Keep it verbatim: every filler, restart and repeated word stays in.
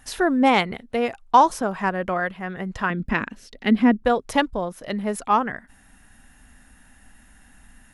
As for men, they also had adored him in time past, and had built temples in his honor.